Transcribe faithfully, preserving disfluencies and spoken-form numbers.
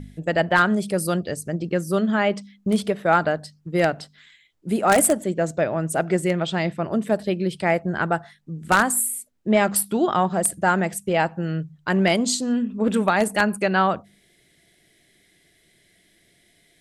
Wenn der Darm nicht gesund ist, wenn die Gesundheit nicht gefördert wird, wie äußert sich das bei uns? Abgesehen wahrscheinlich von Unverträglichkeiten, aber was merkst du auch als Darmexperten an Menschen, wo du weißt ganz genau,